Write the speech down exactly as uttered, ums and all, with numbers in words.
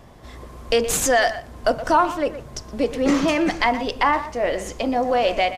It's a, a conflict between him and the actors in a way that